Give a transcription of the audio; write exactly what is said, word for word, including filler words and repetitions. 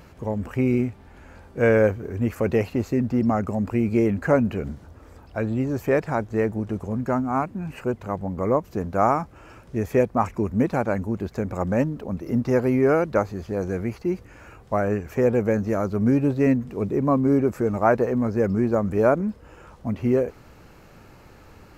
Grand Prix äh, nicht verdächtig sind, die mal Grand Prix gehen könnten. Also dieses Pferd hat sehr gute Grundgangarten, Schritt, Trab und Galopp sind da. Dieses Pferd macht gut mit, hat ein gutes Temperament und Interieur, das ist sehr, sehr wichtig, weil Pferde, wenn sie also müde sind und immer müde, für einen Reiter immer sehr mühsam werden. Und hier